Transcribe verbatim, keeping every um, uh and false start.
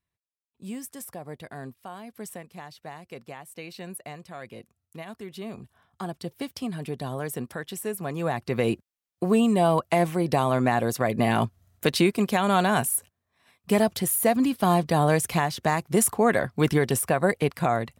Use Discover to earn five percent cash back at gas stations and Target, now through June, on up to fifteen hundred dollars in purchases when you activate. We know every dollar matters right now, but you can count on us. Get up to seventy-five dollars cash back this quarter with your Discover It card.